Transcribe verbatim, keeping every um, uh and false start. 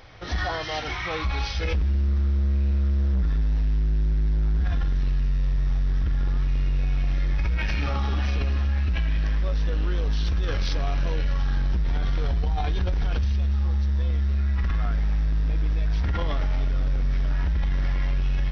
First time I done played this shit. Plus they're real stiff, so I hope after a while, you know, kind of sucks for today, but right. Maybe next month, you know.